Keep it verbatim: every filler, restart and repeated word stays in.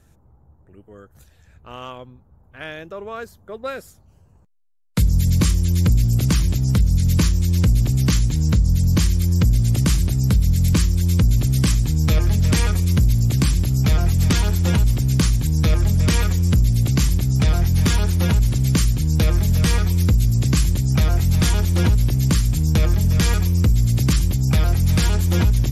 Blue work. Um, and otherwise, God bless.